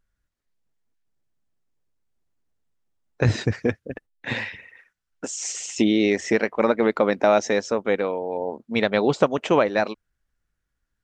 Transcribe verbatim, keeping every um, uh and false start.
Sí, sí, recuerdo que me comentabas eso, pero mira, me gusta mucho bailar